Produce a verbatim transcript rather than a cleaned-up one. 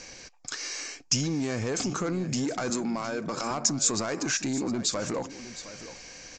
die mir helfen können, die also mal beratend zur Seite stehen und im Zweifel auch